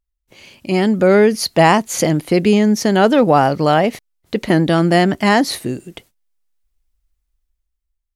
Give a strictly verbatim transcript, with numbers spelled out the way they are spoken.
And birds, bats, amphibians, and other wildlife depend on them as food.